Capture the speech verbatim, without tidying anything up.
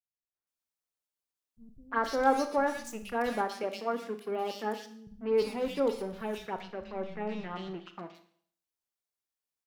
আঁতৰাব পৰা ষ্টিকাৰ বা টেপৰ টুকুৰা এটাত নিৰ্ধাৰিত উপহাৰ প্ৰাপ্তকৰ্তাৰ নাম লিখক।